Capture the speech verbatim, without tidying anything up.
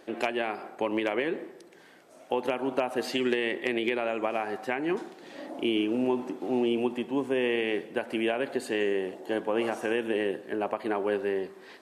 en Calla por Mirabel, otra ruta accesible en Higuera de Albaraz este año y, un, un, y multitud de, de actividades que, se, que podéis acceder de, en la página web de,